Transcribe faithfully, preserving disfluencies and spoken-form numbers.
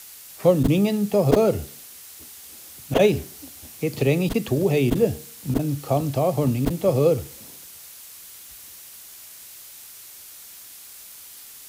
Forningen til hør. Nei, jeg trenger ikke to hele, men kan ta forningen til hør.